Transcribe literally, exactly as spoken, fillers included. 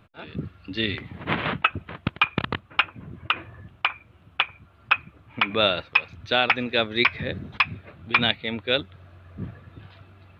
जी बस बस चार दिन का ब्रिक है बिना केमिकल।